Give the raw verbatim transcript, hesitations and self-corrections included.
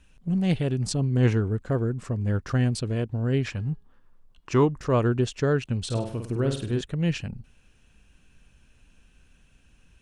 When they had in some measure recovered from their trance of admiration, Job Trotter discharged himself of the rest of his commission.